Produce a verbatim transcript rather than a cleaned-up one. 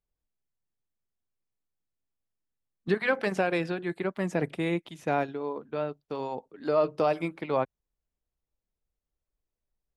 Yo quiero pensar eso, yo quiero pensar que quizá lo, lo adoptó, lo adoptó alguien que lo